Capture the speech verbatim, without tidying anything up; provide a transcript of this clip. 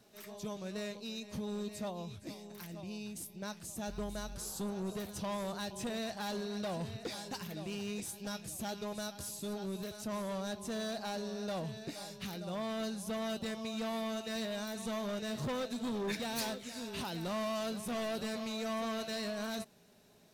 جمله ای کوتاه، علیست مقصد و مقصود طاعت الله، علیست مقصد و مقصود طاعت الله. حلال زاد میان از آن خود گوید، حلال زاد میان از